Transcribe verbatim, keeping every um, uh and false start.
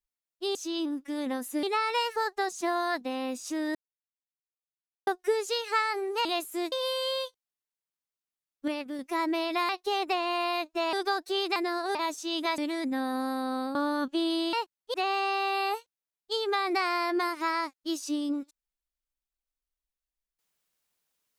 シンクロスラレフォトショーで終。ろくじはんで エスディー。ウェブカメラ系で手動きだの足がするのを怯えて今生配信